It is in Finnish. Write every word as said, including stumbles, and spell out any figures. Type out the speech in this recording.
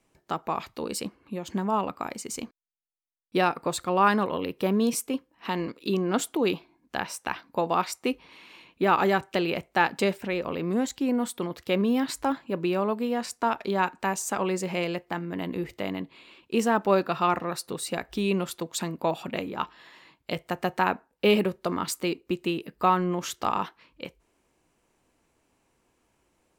tapahtuisi, jos ne valkaisisi. Ja koska Lionel oli kemisti, hän innostui tästä kovasti ja ajatteli, että Jeffrey oli myös kiinnostunut kemiasta ja biologiasta, ja tässä olisi heille tämmöinen yhteinen isä-poika-harrastus ja kiinnostuksen kohde, ja että tätä ehdottomasti piti kannustaa.